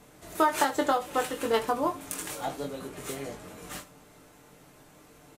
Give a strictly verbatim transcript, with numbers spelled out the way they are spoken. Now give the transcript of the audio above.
পার্টটা আছে top part একটু দেখাবো।